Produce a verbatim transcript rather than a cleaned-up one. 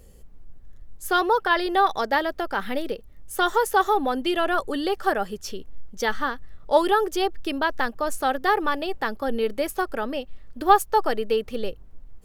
ସମକାଳୀନ ଅଦାଲତ କାହାଣୀରେ ଶହ ଶହ ମନ୍ଦିରର ଉଲ୍ଲେଖ ରହିଛି, ଯାହା ଔରଙ୍ଗଜେବ୍ କିମ୍ବା ତାଙ୍କ ସର୍ଦ୍ଦାରମାନେ ତାଙ୍କ ନିର୍ଦ୍ଦେଶ କ୍ରମେ ଧ୍ୱସ୍ତ କରିଦେଇଥିଲେ ।